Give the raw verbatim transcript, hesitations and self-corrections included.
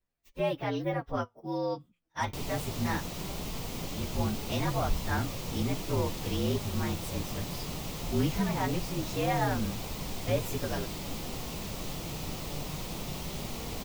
Και καλύτερα που ακούω αρκετά συχνά. Λοιπόν, ένα από αυτά είναι το Create Mind Sensors, που είχα ανακαλύψει τυχαία πέρσι το καλοκαίρι.